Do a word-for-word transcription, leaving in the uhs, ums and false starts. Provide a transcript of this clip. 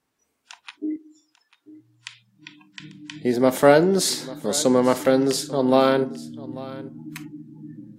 These are my friends, or some of my friends online.